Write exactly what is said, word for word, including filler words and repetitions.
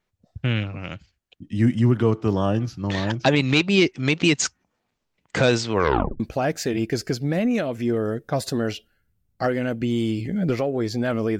Hmm. You you would go with the lines, no lines? I mean, maybe maybe it's because we're complexity, because because many of your customers are going to be, there's always inevitably